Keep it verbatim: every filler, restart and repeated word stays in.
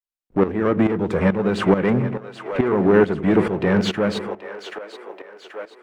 Will Hira be able to handle this wedding? Hira wears a beautiful dance dress.